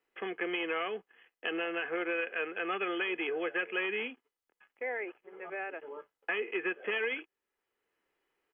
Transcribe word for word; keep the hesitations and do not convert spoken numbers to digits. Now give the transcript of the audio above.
from Camino, and then I heard a, an, another lady. Who was that lady? Terry in Nevada. Hey, is it Terry?